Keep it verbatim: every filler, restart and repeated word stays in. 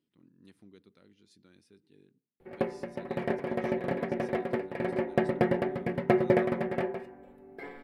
To nefunguje to tak, že si donesete dvetisíc